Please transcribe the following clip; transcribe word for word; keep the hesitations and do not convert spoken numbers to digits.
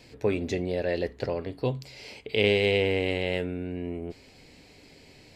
poi ingegnere elettronico e